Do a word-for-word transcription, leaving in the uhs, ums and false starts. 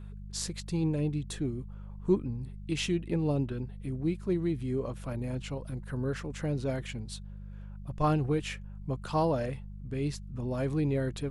sixteen ninety-two, Houghton issued in London a weekly review of financial and commercial transactions, upon which Macaulay based the lively narrative